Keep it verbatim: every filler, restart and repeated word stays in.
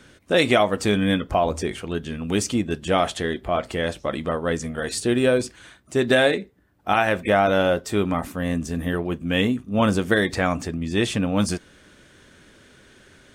Thank y'all for tuning in to Politics, Religion, and Whiskey, the Josh Terry podcast brought to you by Raising Grace Studios. Today, I have got uh, two of my friends in here with me. One is a very talented musician, and one's a